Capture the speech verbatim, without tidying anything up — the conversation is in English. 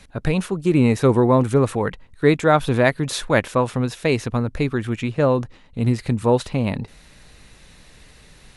A painful giddiness overwhelmed Villefort. Great drops of acrid sweat fell from his face upon the papers which he held in his convulsed hand.